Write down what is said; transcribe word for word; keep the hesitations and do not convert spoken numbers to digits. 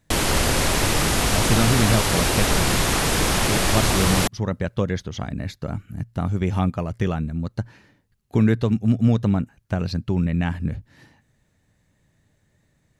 Siinä on hyvin helppo varsinkin on suurempia todistusaineistoja, että on hyvin hankala tilanne, mutta kun nyt on mu- muutaman tällaisen tunnin nähnyt